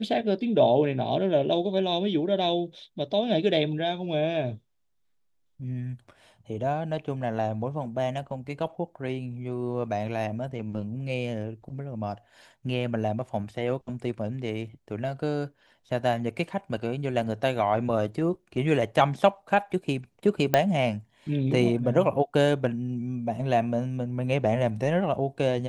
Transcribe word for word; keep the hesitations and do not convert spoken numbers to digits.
sát tiến độ này nọ đó, là đâu có phải lo mấy vụ đó đâu, mà tối ngày cứ đèm mình ra không à. Ừ. Thì đó, nói chung là làm mỗi phòng ban nó có một cái góc khuất riêng, như bạn làm á thì mình cũng nghe cũng rất là mệt. Nghe mình làm ở phòng sale ở công ty mình thì tụi nó cứ sao ta, những cái khách mà kiểu như là người ta gọi mời trước, kiểu như là chăm sóc khách trước khi trước khi bán hàng, Ừ, đúng thì mình rất rồi. là ok. Mình bạn làm mình mình, mình nghe bạn làm thế rất là ok